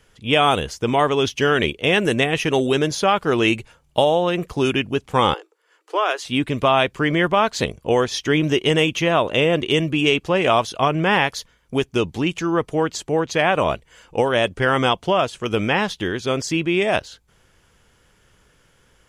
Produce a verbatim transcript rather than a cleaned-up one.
Giannis, The Marvelous Journey, and the National Women's Soccer League, all included with Prime. Plus, you can buy Premier Boxing or stream the N H L and N B A playoffs on Max with the Bleacher Report Sports add-on, or add Paramount Plus for the Masters on C B S.